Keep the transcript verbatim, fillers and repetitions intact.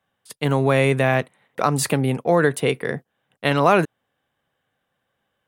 in a way that I'm just going to be an order taker. And a lot of